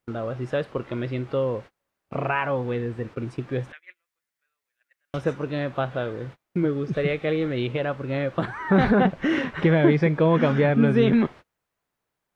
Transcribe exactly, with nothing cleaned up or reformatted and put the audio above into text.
andaba así, ¿sabes? Porque me siento raro, güey, desde el principio. Está bien loco ese pedo, güey. La neta, no sé por qué me pasa, güey. Me gustaría que alguien me dijera por qué me pasa. Que me avisen cómo cambiarlo. Sí,